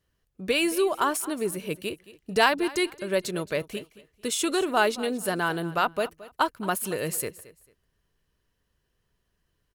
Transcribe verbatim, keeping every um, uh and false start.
بیٚیہِ زُو آسنہٕ وِزِ ہیٚکہِ ڈایابٹک ریٹینوپیتھی تہٕ شُگر واجنٮ۪ن زنانَن باپتھ اکھ مسلہٕ ٲسِتھ۔